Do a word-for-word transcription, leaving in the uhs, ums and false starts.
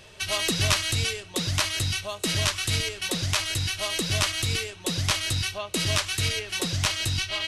Puff, puff, yeah, motherfucker. Puff, puff, yeah, motherfucker. Puff, puff, yeah, motherfucker.